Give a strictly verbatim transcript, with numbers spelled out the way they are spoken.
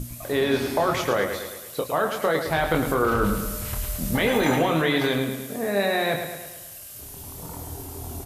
is arc strikes. So arc strikes happen for mainly one reason. Eh,